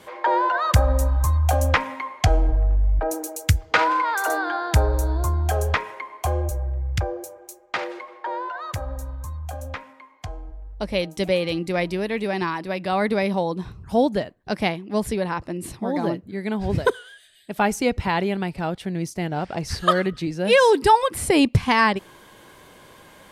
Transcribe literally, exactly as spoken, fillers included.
Okay, debating. Do I do it or do I not? Do I go or do I hold? Hold it. Okay, we'll see what happens. Hold We're going. it. You're going to hold it. If I see a patty on my couch when we stand up, I swear to Jesus. Ew, don't say patty.